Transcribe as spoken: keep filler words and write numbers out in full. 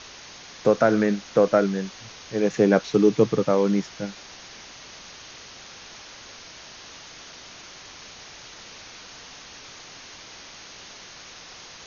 Totalmente, totalmente. Eres el absoluto protagonista.